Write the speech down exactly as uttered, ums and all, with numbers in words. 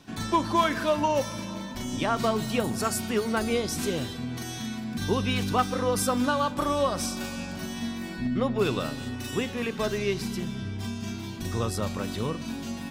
Бухой холоп! Я обалдел, застыл на месте, убит вопросом на вопрос. Ну было, выпили по двести, глаза протер,